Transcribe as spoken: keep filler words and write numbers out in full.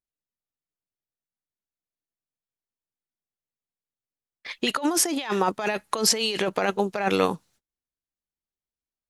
¿Y cómo se llama para conseguirlo, para comprarlo?